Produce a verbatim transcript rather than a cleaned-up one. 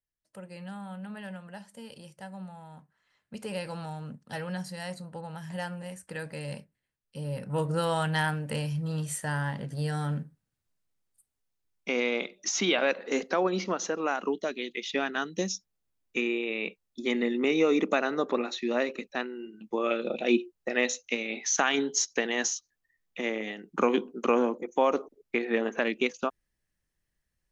porque no, no me lo nombraste y está como, viste que hay como algunas ciudades un poco más grandes, creo que eh, Bogotá, Nantes, Niza, Lyon. Eh, sí, a ver, está buenísimo hacer la ruta que te llevan antes eh, y en el medio ir parando por las ciudades que están por ahí. Tenés eh, Sainz, tenés eh, Ro- Roquefort, que es de donde está el queso.